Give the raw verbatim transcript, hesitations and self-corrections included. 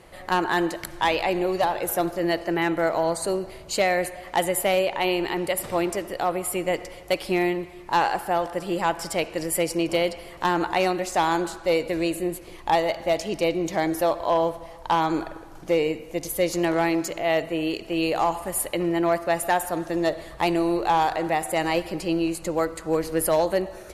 Um, and I, I know that is something that the member also shares. As I say, I'm, I'm disappointed, obviously, that, that Kieran uh, felt that he had to take the decision he did. Um, I understand the, the reasons uh, that, that he did in terms of, of um, the, the decision around uh, the, the office in the North West. That's something that I know uh, Invest N I continues to work towards resolving.